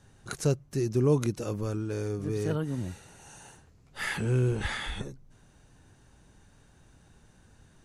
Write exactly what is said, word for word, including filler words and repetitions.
קצת אידיאולוגית, אבל... זה בסדר גמור.